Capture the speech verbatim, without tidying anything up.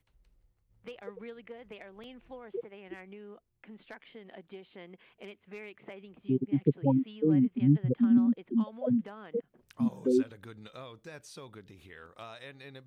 They are really good. They are laying floors today in our new construction addition, and it's very exciting because you can actually see light at the end of the tunnel. It's almost done. Oh, is that a good? Oh, that's so good to hear. Uh, and and